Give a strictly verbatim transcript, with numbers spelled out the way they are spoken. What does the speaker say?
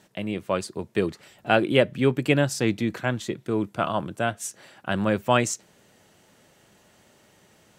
any advice or build. Uh, yeah, you're a beginner, so do clanship build per Artmadas. And my advice,